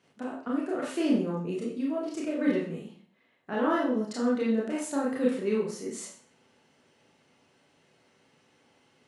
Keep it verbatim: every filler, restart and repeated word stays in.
But I got a feeling on me that you wanted to get rid of me, and I all the time doing the best I could for the horses.